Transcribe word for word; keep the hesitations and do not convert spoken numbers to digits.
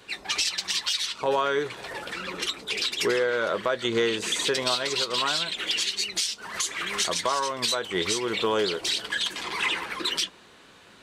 hollow where a budgie is sitting on eggs at the moment. A burrowing budgie, who would believe it?